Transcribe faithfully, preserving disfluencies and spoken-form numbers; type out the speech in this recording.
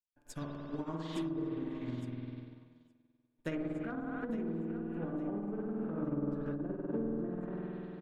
So while she was refusing, they discussed the news for over the phone to the local